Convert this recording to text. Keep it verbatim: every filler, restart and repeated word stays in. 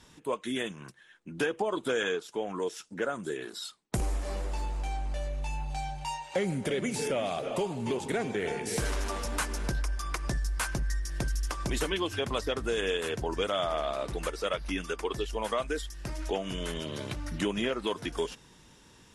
Aquí en Deportes con los Grandes. Entrevista con los Grandes. Mis amigos, qué placer de volver a conversar aquí en Deportes con los Grandes con Junier Dorticos.